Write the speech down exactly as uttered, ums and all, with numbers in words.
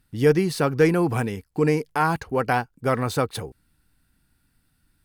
यदि सक्दैनौ भने कुनै आठवटा गर्न सक्छौ।